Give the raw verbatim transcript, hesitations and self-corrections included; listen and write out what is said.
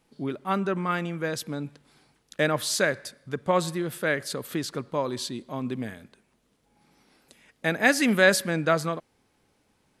will undermine investment and offset the positive effects of fiscal policy on demand. And as investment does not